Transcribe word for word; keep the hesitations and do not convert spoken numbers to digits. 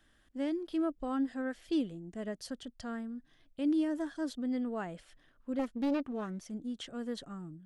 Then came upon her a feeling that at such a time any other husband and wife would have been at once in each other's arms.